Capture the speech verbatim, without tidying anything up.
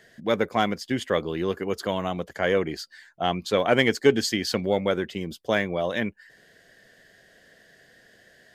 weather climates do struggle. You look at what's going on with the Coyotes. Um, so I think it's good to see some warm weather teams playing well. And